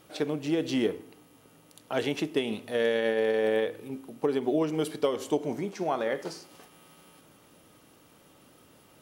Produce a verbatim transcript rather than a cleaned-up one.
No dia a dia, a gente tem, é, por exemplo, hoje no meu hospital eu estou com vinte e um alertas.